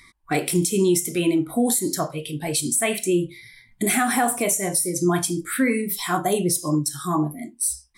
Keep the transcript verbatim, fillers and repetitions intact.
why it continues to be an important topic in patient safety, and how healthcare services might improve how they respond to harm events.